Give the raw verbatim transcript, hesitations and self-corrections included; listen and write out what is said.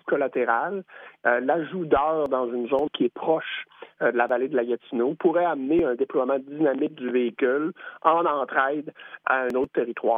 collatérale, euh, l'ajout d'heures dans une zone qui est proche euh, de la vallée de la Gatineau pourrait amener un déploiement dynamique du véhicule en entraide à un autre territoire.